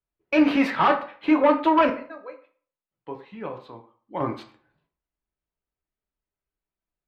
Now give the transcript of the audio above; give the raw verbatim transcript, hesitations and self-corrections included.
In his heart, he wants to remain awake, but he also wants